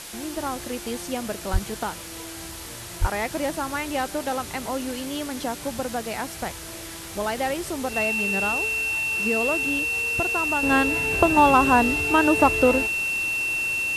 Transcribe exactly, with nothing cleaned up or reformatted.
mineral kritis yang berkelanjutan. Area kerjasama yang diatur dalam M O U ini mencakup berbagai aspek, mulai dari sumber daya mineral, geologi, pertambangan, pengolahan, manufaktur,